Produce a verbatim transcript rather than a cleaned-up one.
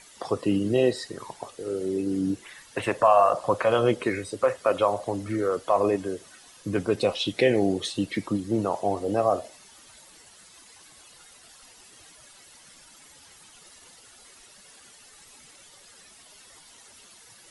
protéiné, c'est euh, c'est pas trop calorique. Je sais pas si tu as déjà entendu euh, parler de, de butter chicken ou si tu cuisines en, en général.